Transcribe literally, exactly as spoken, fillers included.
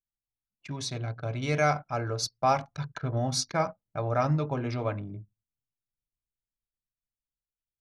Chiuse la carriera allo Spartak Mosca lavorando con le giovanili.